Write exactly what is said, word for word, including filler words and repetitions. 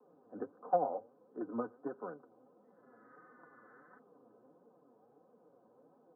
and its call is much different.